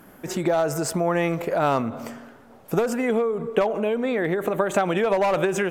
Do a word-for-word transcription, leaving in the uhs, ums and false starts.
with you guys this morning. Um, for those of you who don't know me or here for the first time, we do have a lot of visitors